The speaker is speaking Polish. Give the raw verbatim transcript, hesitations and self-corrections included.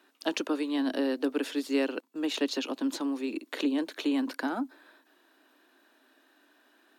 A czy powinien dobry fryzjer myśleć też o tym, co mówi klient, klientka?